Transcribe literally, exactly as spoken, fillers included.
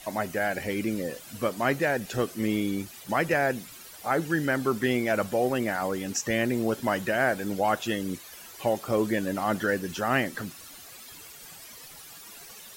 my dad hating it, but my dad took me, my dad, I remember being at a bowling alley and standing with my dad and watching Hulk Hogan and Andre the Giant com-